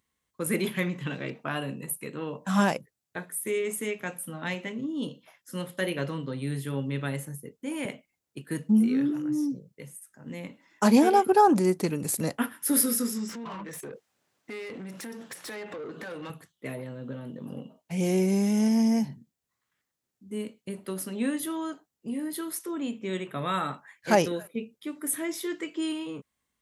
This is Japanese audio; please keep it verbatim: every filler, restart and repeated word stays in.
小競り合いみたいなのがいっぱいあるんですけど、はい、学生生活の間にそのふたりがどんどん友情を芽生えさせていくっていう話ですかね。アリアナ・グランデ出てるんですね。あ、そうそうそうそうそうなんです。で、めちゃくちゃやっぱ歌うまくってアリアナ・グランデも。へえ。で、えっとその友情友情ストーリーっていうよりかは、はい、えっと結局最終的